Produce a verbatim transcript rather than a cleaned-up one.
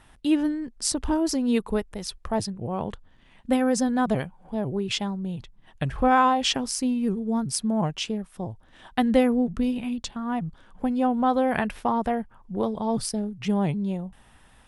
Even supposing you quit this present world, there is another where we shall meet, and where I shall see you once more cheerful, and there will be a time when your mother and father will also join you.